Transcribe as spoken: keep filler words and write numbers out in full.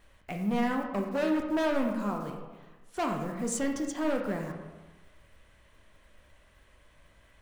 And now, away with melancholy. Father has sent a telegram.